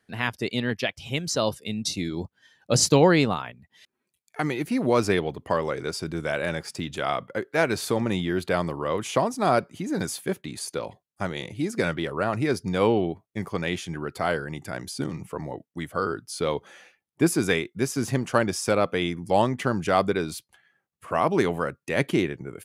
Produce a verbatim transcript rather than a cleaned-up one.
and have to interject himself into a storyline. I mean, if he was able to parlay this and do that N X T job, that is so many years down the road. Shawn's not, he's in his fifties still. I mean, he's going to be around. He has no inclination to retire anytime soon from what we've heard. So this is a, this is him trying to set up a long-term job that is probably over a decade into the